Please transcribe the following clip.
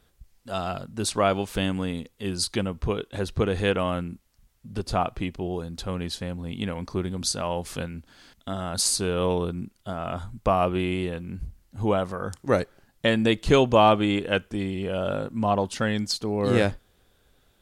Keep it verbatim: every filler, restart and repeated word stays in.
uh, this rival family is gonna put has put a hit on the top people in Tony's family, you know, including himself and uh, Sil and uh, Bobby and whoever. Right. And they kill Bobby at the uh, model train store. Yeah.